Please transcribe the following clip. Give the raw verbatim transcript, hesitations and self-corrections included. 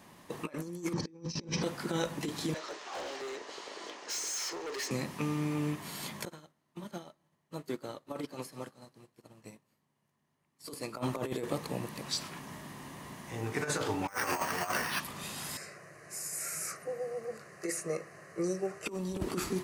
まあ、にに軍という選択ができなかったので、そうですね、うーん、ただ、まだ、なんというか、悪い可能性もあるかなと思ってたので、そうですね、頑張れればと思ってました。えー、抜け出したと思われたのはどのあたりでしょうか？そうですね、にご強にろく歩